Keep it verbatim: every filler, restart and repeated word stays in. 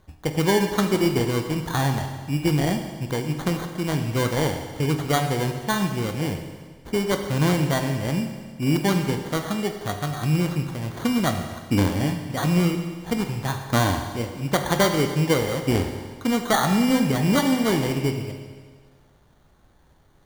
대법원 판결이 내려진 다음날, 이듬해 그러니까 이천십구 년 일월에 대구지방법원 수상지원이 피해자 변호인단은 일본 제철 한국자산 압류 신청을 승인합니다. 네. 압류해도 된다. 어. 예, 일단 받아들여진 거예요. 예. 그러면 그 압류 명령을 내리게 되겠죠.